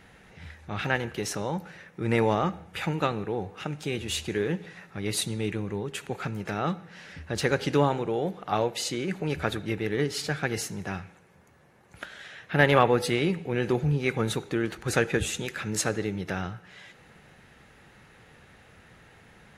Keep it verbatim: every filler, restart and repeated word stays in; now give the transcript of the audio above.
하나님께서 은혜와 평강으로 함께해 주시기를 예수님의 이름으로 축복합니다. 제가 기도함으로 아홉 시 홍익가족 예배를 시작하겠습니다. 하나님 아버지, 오늘도 홍익의 권속들을 보살펴 주시니 감사드립니다.